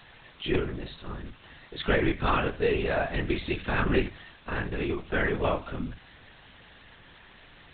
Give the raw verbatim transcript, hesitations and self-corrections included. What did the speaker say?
during this time. It's great to be part of the uh, N B C family, and uh, you're very welcome.